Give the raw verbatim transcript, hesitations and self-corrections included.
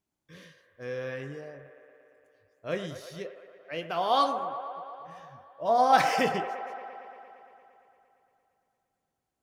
เออไอ้เหี้ยเฮ้ยเหี้ยไอ้น้องโอ๊ย